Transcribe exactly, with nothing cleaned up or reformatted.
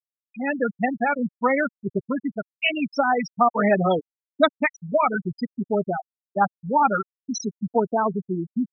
and their ten pattern sprayer with the purchase of any size Copperhead hose. Just text WATER to sixty-four thousand. That's WATER to sixty-four thousand for your